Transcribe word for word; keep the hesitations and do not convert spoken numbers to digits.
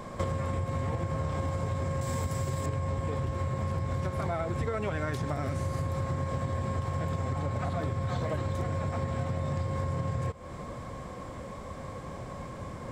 お客様、内側にお願いします。